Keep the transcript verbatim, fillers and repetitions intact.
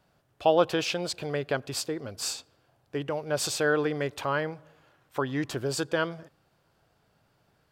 Politicians can make empty statements. They don't necessarily make time for you to visit them